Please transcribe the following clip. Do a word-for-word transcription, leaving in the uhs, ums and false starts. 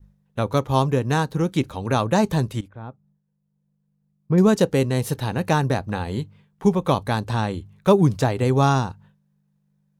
เราก็พร้อมเดินหน้าธุรกิจของเราได้ทันทีครับไม่ว่าจะเป็นในสถานการณ์แบบไหนผู้ประกอบการไทยก็อุ่นใจได้ว่า